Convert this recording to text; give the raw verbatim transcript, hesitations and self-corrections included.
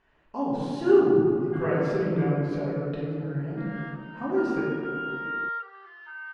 Oh, Sue, he cried, sitting down beside her and taking her hand. How is it?